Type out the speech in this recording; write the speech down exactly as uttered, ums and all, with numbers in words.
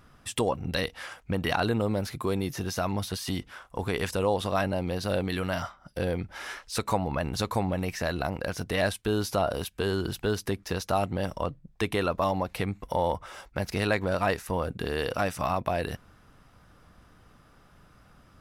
stort en dag, men det er aldrig noget, man skal gå ind i til det samme og så sige, okay, efter et år, så regner jeg med, så er jeg millionær. Øhm, så, kommer man, så kommer man ikke særlig langt. Altså, det er spæde, spæde, spæde stik til at starte med, og det gælder bare om at kæmpe, og man skal heller ikke være rej for at, øh, rej for at arbejde.